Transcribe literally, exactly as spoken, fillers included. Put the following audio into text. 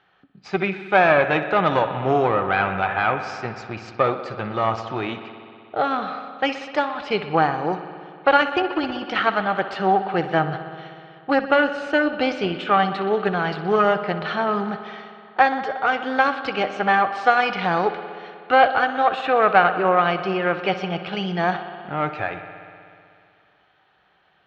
To be fair, they've done a lot more around the house since we spoke to them last week. Oh, they started well, but I think we need to have another talk with them. We're both so busy trying to organize work and home, and I'd love to get some outside help, but I'm not sure about your idea of getting a cleaner. Okay.